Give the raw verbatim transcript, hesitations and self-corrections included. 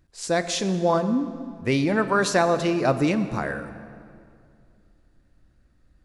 Section one. The universality of the empire.